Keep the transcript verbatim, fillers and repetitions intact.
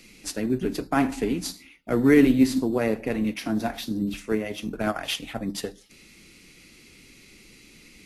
Today we've looked at bank feeds, a really useful way of getting your transactions into free agent without actually having to